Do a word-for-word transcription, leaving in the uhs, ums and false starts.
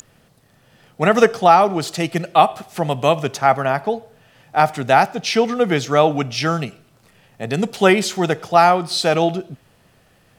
Whenever the cloud was taken up from above the tabernacle, after that the children of Israel would journey, and in the place where the cloud settled,